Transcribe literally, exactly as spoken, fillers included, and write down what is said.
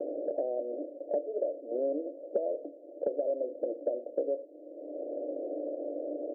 Um, I'll give it a moon start, because that'll make some sense for this.